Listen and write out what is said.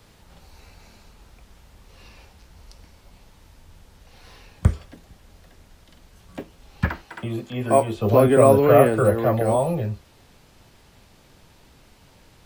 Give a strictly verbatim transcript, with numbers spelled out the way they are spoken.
Either oh, use the plug it all the way in. Or come along and